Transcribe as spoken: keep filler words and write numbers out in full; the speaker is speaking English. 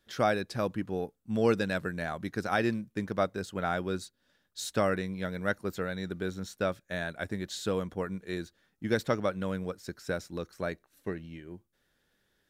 try to tell people more than ever now, because I didn't think about this when I was starting Young and Reckless or any of the business stuff. And I think it's so important is you guys talk about knowing what success looks like for you.